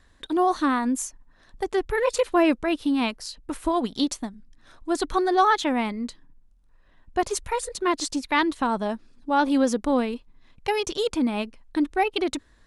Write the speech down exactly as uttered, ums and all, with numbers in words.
On all hands, that the primitive way of breaking eggs, before we eat them, was upon the larger end. But His present Majesty's grandfather, while he was a boy, going to eat an egg and break it into